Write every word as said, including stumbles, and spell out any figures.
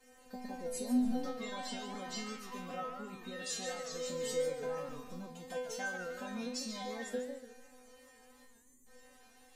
Tradycjonnie dopiero się urodziły w tym roku i pierwszy raz żeśmy się wygrali. Wnuki tak chciały, koniecznie jest.